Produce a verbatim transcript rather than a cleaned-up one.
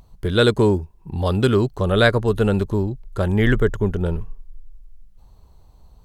పిల్లలకు మందులు కొనలేకపోతున్నందుకు కన్నీళ్ళు పెట్టుకుంటున్నాను.